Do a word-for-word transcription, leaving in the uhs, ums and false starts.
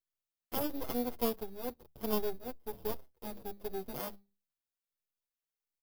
All die Angestellte wird, kanalisiert sich jetzt in die Television.